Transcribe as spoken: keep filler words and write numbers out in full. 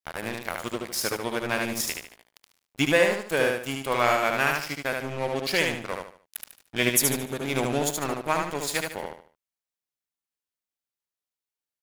nel caso dovessero governare insieme. Die Welt titola la nascita di un nuovo centro. Le elezioni di Berlino mostrano quanto sia forte